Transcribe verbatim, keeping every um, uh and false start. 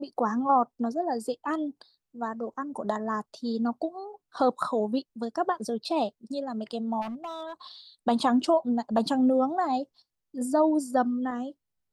bị quá ngọt, nó rất là dễ ăn. Và đồ ăn của Đà Lạt thì nó cũng hợp khẩu vị với các bạn giới trẻ, như là mấy cái món uh, bánh tráng trộn này, bánh tráng nướng này, dâu dầm này,